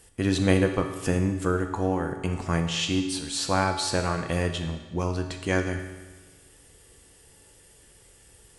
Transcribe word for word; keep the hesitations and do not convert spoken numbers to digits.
It is made up of thin, vertical, or inclined sheets or slabs set on edge and welded together.